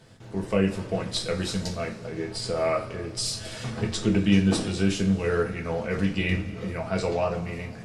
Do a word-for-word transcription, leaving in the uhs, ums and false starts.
we're fighting for points every single night. Like it's uh, it's it's good to be in this position where, you know, every game, you know, has a lot of meaning.